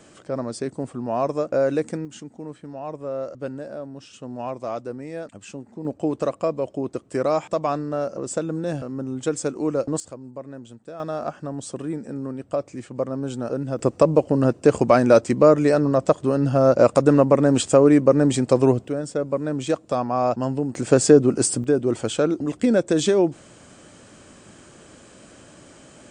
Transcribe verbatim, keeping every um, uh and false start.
كان مساكم في المعارضة، لكن باش نكونوا في معارضة بناءة مش معارضة عدمية، باش نكونوا قوة رقابة وقوة اقتراح. طبعا سلمناه من الجلسة الأولى نسخة من البرنامج متاعنا، احنا مصرين انه النقاط اللي في برنامجنا انها تطبق وانها تاخذ بعين الاعتبار، لانه نعتقد انها قدمنا برنامج ثوري، برنامج ينتظروه التوانسة، برنامج يقطع مع منظومة الفساد والاستبداد والفشل. لقينا تجاوب